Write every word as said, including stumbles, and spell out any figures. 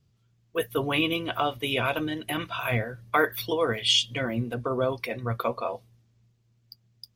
With the waning of the Ottoman Empire, art flourished during the Baroque and Rococo.